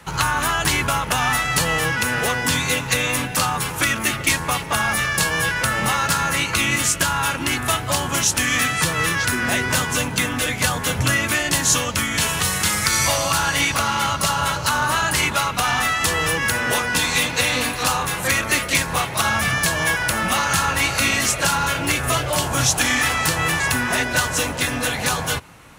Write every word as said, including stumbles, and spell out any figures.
Alibaba, wordt nu in één klap veertig keer papa. Maar Ali is daar niet van overstuur. Hij telt zijn kindergeld, het leven is zo duur. Oh Alibaba, Alibaba, wordt nu in één klap veertig keer papa. Maar Ali is daar niet van overstuur. Hij telt zijn kindergeld.